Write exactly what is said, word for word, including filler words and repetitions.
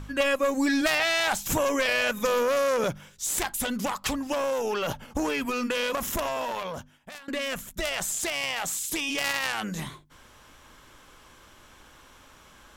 Never will last forever. Sex and rock and roll, we will never fall. And if this is the end,